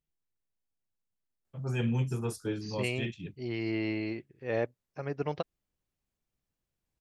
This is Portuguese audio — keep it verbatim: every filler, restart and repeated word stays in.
Pra fazer muitas das coisas do nosso dia a Sim, dia. e é, a amedronta